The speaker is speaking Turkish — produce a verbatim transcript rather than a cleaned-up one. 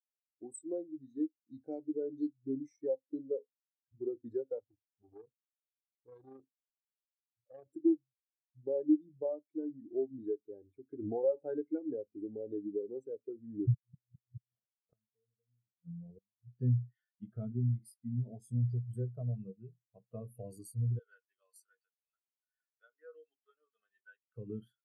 Osimhen gidecek. Icardi bence dönüş yaptığında bırakacak artık bunu. Yani artık o manevi bağ falan olmayacak yani. Çok kötü. Morata'yla falan mı yapacağız o manevi bağ? Nasıl yapacağız bilmiyorum. Icardi'nin eksikliğini Osimhen çok güzel tamamladı. Hatta fazlasını bile verdi Galatasaray takımına. Ben bir ara umutlanıyordum hani belki kalır,